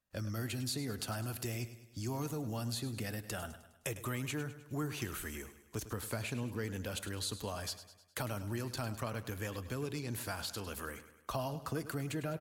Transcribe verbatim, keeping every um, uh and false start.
Emergency or time of day, you're the ones who get it done. At Grainger, we're here for you with professional-grade industrial supplies. Count on real-time product availability and fast delivery. Call, click Grainger dot com.